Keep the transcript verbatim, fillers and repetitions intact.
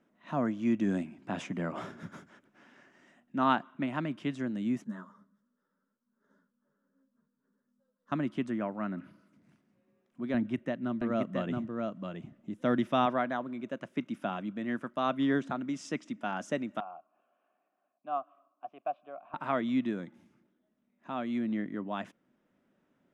how are you doing, Pastor Darrell? Not, man, how many kids are in the youth now? How many kids are y'all running? We're going to get that number up, get that buddy. number up, buddy. You're thirty-five right now. We're going to get that to fifty-five. You've been here for five years. Time to be sixty-five, seventy-five. No, I say, Pastor Darrell, how are you doing? How are you and your, your wife?